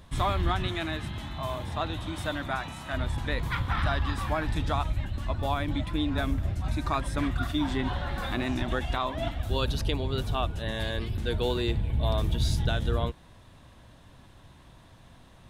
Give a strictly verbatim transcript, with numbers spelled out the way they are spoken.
Saw him running and I uh, saw the two center backs kind of split. So I just wanted to drop a ball in between them to cause some confusion, and then it worked out. Well, it just came over the top and the goalie um, just dived the wrong